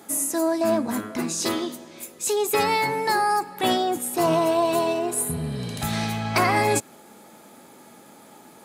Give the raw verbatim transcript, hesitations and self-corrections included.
それ私自然のプリンセス。